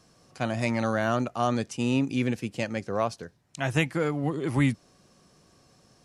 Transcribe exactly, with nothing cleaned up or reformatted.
kind of hanging around on the team, even if he can't make the roster. I think uh, if we